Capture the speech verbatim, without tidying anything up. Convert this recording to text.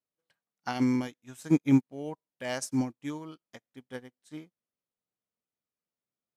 I'm using import dash module Active Directory.